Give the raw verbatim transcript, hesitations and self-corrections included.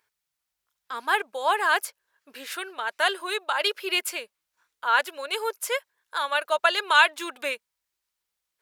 আমার বর আজ ভীষণ মাতাল হয়ে বাড়ি ফিরেছে। আজ মনে হচ্ছে আমার কপালে মার জুটবে।